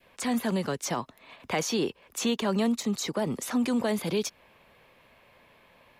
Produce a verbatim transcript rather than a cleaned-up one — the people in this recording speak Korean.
찬성을 거쳐 다시 지경연 춘추관 성균관사를